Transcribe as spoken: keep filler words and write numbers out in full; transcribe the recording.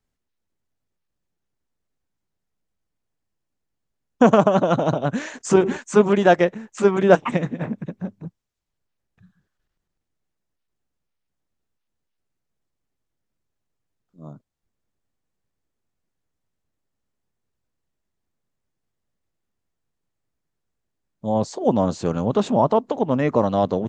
す、素振りだけ、素振りだけ。はい。あ、そうなんですよね。私も当たったことねえからなと思っ